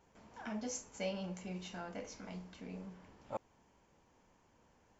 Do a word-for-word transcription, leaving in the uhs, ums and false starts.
I'm just saying in future that's my dream